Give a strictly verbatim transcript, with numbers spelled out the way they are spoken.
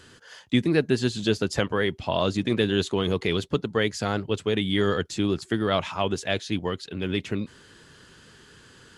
Do you think that this is just a temporary pause? Do you think that they're just going, okay, let's put the brakes on, let's wait a year or two, let's figure out how this actually works, and then they turn